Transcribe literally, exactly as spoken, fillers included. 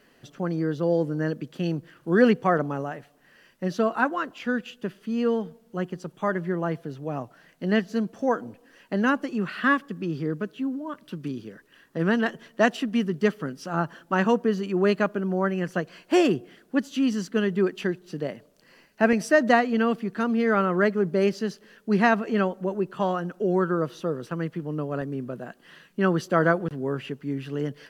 I was twenty years old, and then it became really part of my life. And so I want church to feel like it's a part of your life as well. And that's important. And not that you have to be here, but you want to be here. Amen? That, that should be the difference. Uh, my hope is that you wake up in the morning and it's like, hey, what's Jesus going to do at church today? Having said that, you know, if you come here on a regular basis, we have, you know, what we call an order of service. How many people know what I mean by that? You know, we start out with worship usually, and